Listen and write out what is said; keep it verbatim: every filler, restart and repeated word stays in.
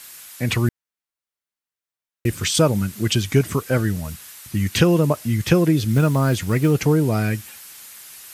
and to receive for settlement, which is good for everyone. The utility, utilities minimize regulatory lag,